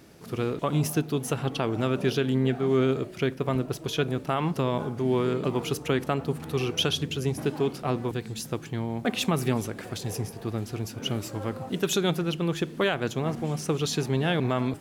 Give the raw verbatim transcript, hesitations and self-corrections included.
które o Instytut zahaczały. Nawet jeżeli nie były projektowane bezpośrednio tam, to były albo przez projektantów, którzy przeszli przez Instytut, albo w jakimś stopniu jakiś ma związek właśnie z Instytutem Sądownictwa Przemysłowego. I te przedmioty też będą się pojawiać u nas, bo u nas cały czas się zmieniają. Mam